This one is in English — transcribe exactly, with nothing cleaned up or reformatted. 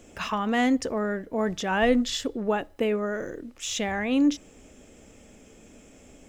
comment or or judge what they were sharing.